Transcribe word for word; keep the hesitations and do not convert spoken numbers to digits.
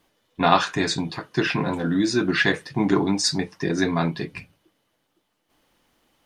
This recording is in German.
Nach der syntaktischen Analyse beschäftigen wir uns mit der Semantik.